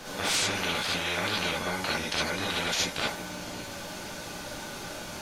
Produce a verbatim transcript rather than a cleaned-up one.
La sede filiale della Banca d'Italia della città.